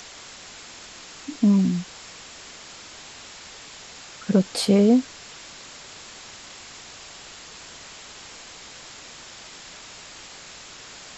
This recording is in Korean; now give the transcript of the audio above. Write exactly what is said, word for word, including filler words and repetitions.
음. 그렇지.